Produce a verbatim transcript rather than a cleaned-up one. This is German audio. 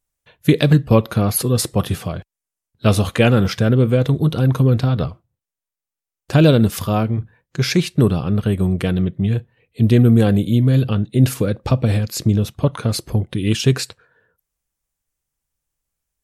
wie Apple Podcasts oder Spotify. Lass auch gerne eine Sternebewertung und einen Kommentar da. Teile deine Fragen, Geschichten oder Anregungen gerne mit mir, indem du mir eine E-Mail an info at papaherz Bindestrich podcast punkt de schickst